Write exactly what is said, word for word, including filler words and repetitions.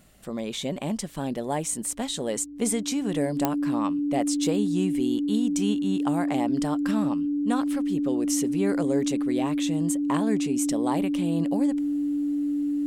Information and to find a licensed specialist, visit Juvederm dot com. That's J U V E D E R M dot com. Not for people with severe allergic reactions, allergies to lidocaine, or the